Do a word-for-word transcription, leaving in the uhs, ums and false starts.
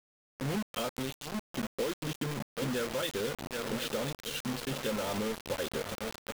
Mundartlichen, gebräuchlichem in der Weide entstand schließlich der Name Weide.